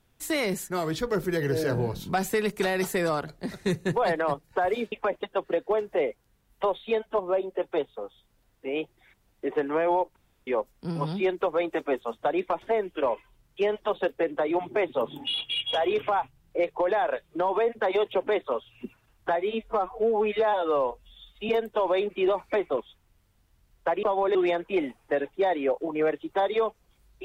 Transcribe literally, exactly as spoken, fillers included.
No, yo prefería que lo seas vos. Va a ser esclarecedor. Bueno, tarifa exceso frecuente, doscientos veinte pesos, ¿sí? Es el nuevo, yo, uh-huh. doscientos veinte pesos. Tarifa centro, ciento setenta y un pesos. Tarifa escolar, noventa y ocho pesos. Tarifa jubilado, ciento veintidós pesos. Tarifa boleto estudiantil, terciario, universitario,